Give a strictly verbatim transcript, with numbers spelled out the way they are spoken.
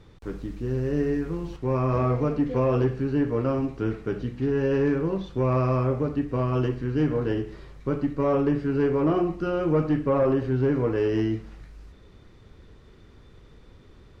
Petit Pierre au soir, vois-tu pas les fusées volantes? Petit Pierre au soir, vois-tu pas les fusées voler? Vois-tu pas les fusées volantes? Vois-tu pas les fusées voler?